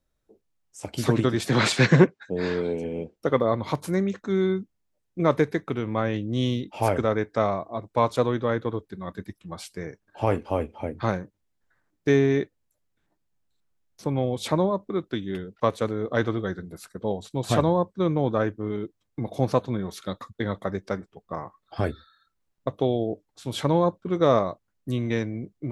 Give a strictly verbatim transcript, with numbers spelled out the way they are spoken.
先取り先取りしてまして。えー、だから、あの、初音ミクが出てくる前に作られた、はい、あのバーチャロイドアイドルっていうのが出てきまして。はいはいはい。はい。で、そのシャノーアップルというバーチャルアイドルがいるんですけど、そのシャノーアップルのライブ、はい、コンサートの様子が描かれたりとか、はい、あと、そのシャノーアップルが人間